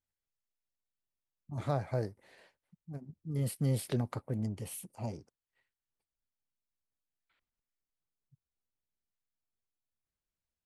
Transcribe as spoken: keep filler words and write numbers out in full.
はい、はい。認識、認識の確認です。はい。